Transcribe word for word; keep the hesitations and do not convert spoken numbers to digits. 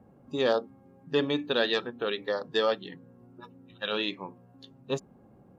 de metralla retórica de Valle, el primero dijo: